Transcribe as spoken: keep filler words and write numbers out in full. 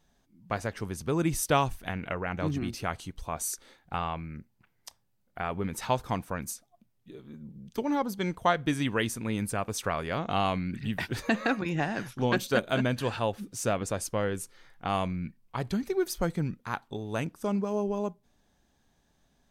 bisexual visibility stuff and around mm-hmm. L G B T I Q plus um, uh, Women's Health Conference. Thorn Harbour's been quite busy recently in South Australia. Um, you've we have launched a, a mental health service, I suppose. Um, I don't think we've spoken at length on Well Well Well